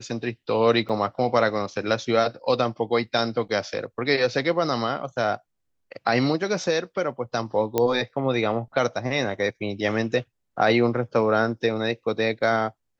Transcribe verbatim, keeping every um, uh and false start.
centro histórico, más como para conocer la ciudad, o tampoco hay tanto que hacer? Porque yo sé que Panamá, o sea, hay mucho que hacer, pero pues tampoco es como, digamos, Cartagena, que definitivamente hay un restaurante, una discoteca,